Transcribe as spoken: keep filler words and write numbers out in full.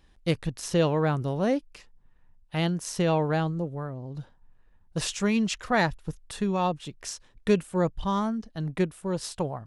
It could sail around the lake and sail around the world. A strange craft with two objects, good for a pond and good for a storm.